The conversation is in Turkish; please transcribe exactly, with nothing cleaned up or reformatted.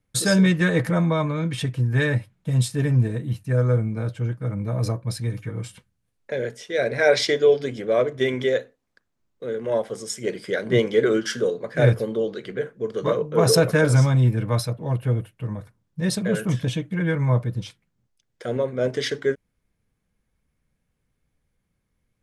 Sosyal medya ekran bağımlılığını bir şekilde gençlerin de, ihtiyarların da, çocukların da azaltması gerekiyor dostum. Evet, yani her şeyde olduğu gibi abi denge e, muhafazası gerekiyor. Yani dengeli, ölçülü olmak her Evet, konuda olduğu gibi burada da va- öyle vasat olmak her lazım. zaman iyidir. Vasat, orta yolu tutturmak. Neyse dostum, Evet. teşekkür ediyorum muhabbetin için. Tamam, ben teşekkür